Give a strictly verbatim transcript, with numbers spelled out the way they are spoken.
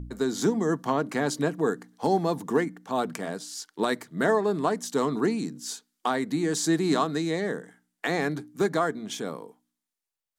The Zoomer Podcast Network, home of great podcasts like Marilyn Lightstone Reads, Idea City on the Air, and The Garden Show.